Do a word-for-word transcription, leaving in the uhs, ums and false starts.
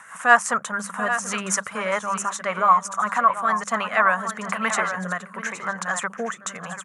First symptoms of her disease appeared on Saturday last. I cannot find that any error has been committed in the medical treatment as reported to me.